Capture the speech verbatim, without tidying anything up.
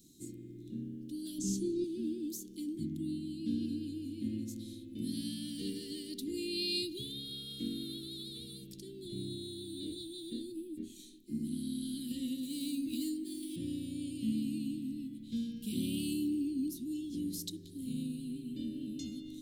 Blossoms in the breeze that we walked among, lying in the hay, games we used to play,